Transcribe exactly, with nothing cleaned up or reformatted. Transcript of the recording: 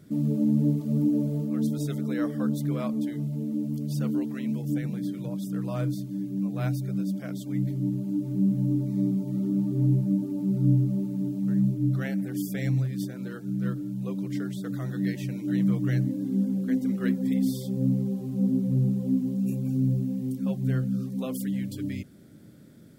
Lord, specifically, our hearts go out to several Greenville families who lost their lives in Alaska this past week. Lord, grant their families and their, their local church, their congregation in Greenville, grant, grant them great peace. Help their love for you to be